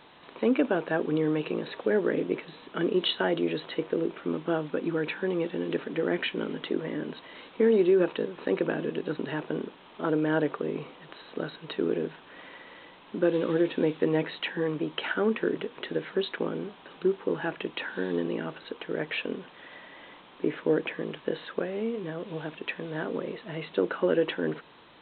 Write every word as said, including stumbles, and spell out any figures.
Think about that when you're making a square braid, because on each side you just take the loop from above, but you are turning it in a different direction on the two hands. Here you do have to think about it. It doesn't happen automatically. It's less intuitive. But in order to make the next turn be countered to the first one, the loop will have to turn in the opposite direction. Before it turned this way, now it will have to turn that way. I still call it a turn.